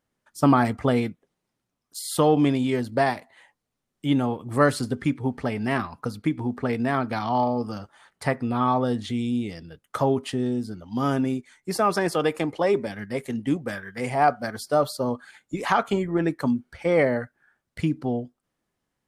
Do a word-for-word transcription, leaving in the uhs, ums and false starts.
somebody played so many years back, you know, versus the people who play now. Because the people who play now got all the technology and the coaches and the money. You see what I'm saying? So they can play better. They can do better. They have better stuff. So you, how can you really compare people